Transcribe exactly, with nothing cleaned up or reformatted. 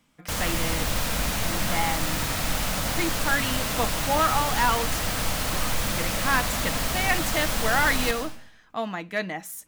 excited. And then pre-party before All Out. Getting hot. Get the fan tip. Where are you? Oh my goodness.